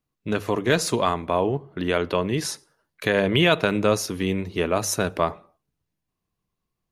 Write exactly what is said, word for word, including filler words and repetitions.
Ne forgesu ambaŭ, li aldonis, ke mi atendas vin je la sepa.